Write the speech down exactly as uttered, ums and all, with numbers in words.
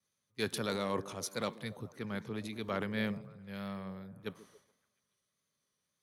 कि अच्छा लगा और ख़ासकर आपने खुद के मैथोलॉजी के बारे में अ, जब